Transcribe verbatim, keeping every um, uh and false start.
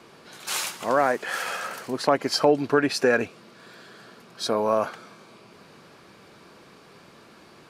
All right, looks like it's holding pretty steady. So uh,